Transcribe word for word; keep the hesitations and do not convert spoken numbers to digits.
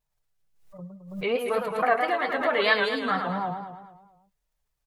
Y fue, fue prácticamente por ella misma, como